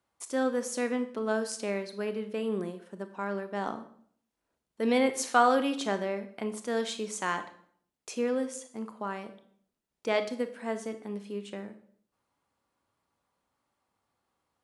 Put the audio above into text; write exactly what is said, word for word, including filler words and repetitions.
Still the servant below stairs waited vainly for the parlor bell. The minutes followed each other, and still she sat, tearless and quiet, dead to the present and the future.